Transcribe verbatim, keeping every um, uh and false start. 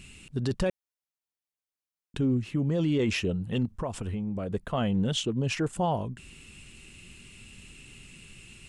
The detective to humiliation in profiting by the kindness of Mister Fogg.